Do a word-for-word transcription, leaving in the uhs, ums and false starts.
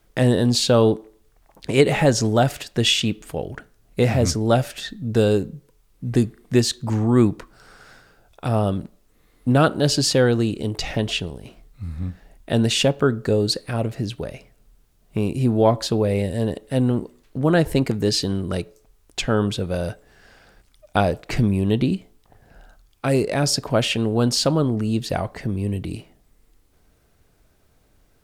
And, and so it has left the sheepfold. It mm-hmm. has left the the this group, um, not necessarily intentionally. Mm-hmm. And the shepherd goes out of his way. He he walks away. And and when I think of this in like terms of a, a community, I ask the question, when someone leaves our community,